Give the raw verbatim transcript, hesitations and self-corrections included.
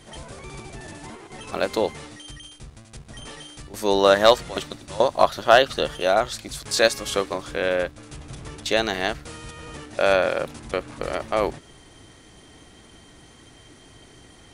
Maar let op. Hoeveel uh, health points moet ik nog? achtenvijftig. Ja, als ik iets van zestig of zo kan gegennen heb. Uh, uh, uh, oh.